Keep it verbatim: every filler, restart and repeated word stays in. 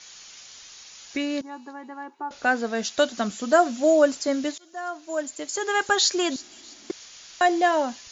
Вперед, давай, давай, показывай, что ты там с удовольствием, без удовольствия. Все, давай, пошли. Аля.